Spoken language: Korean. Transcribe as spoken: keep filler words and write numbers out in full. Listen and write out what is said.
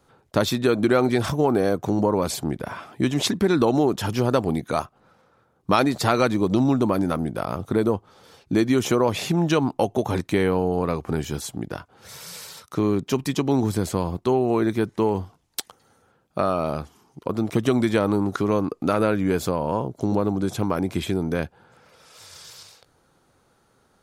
다시 저 노량진 학원에 공부하러 왔습니다. 요즘 실패를 너무 자주 하다 보니까 많이 작아지고 눈물도 많이 납니다. 그래도 라디오쇼로 힘 좀 얻고 갈게요 라고 보내주셨습니다. 그 좁디 좁은 곳에서 또 이렇게 또 아, 어떤 결정되지 않은 그런 나날을 위해서 공부하는 분들이 참 많이 계시는데